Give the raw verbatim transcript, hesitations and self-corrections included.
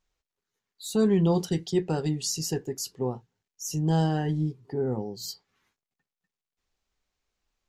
Seule une autre équipe a réussi cet exploit, Sinaai Girls.